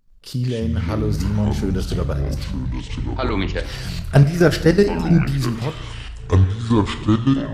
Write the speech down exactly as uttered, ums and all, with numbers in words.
Kielan, hallo Simon, schön, dass du dabei bist. Hallo Michael. An dieser Stelle in diesem Podcast. An dieser Stelle